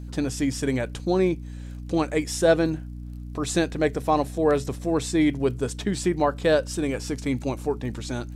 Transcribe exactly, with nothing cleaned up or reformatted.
Tennessee sitting at twenty point eight seven percent to make the Final Four as the four seed, with the two seed Marquette sitting at sixteen point one four percent.